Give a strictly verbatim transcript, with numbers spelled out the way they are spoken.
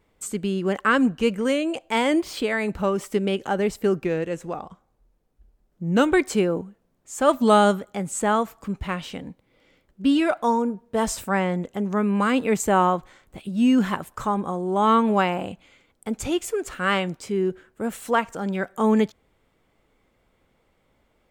to be when I'm giggling and sharing posts to make others feel good as well. Number two, self-love and self-compassion. Be your own best friend and remind yourself that you have come a long way, and take some time to reflect on your own achievements.